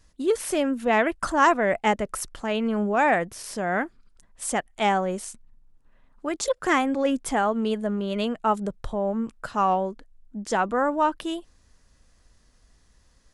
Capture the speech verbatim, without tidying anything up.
You seem very clever at explaining words, sir, said Alice. Would you kindly tell me the meaning of the poem called Jabberwocky?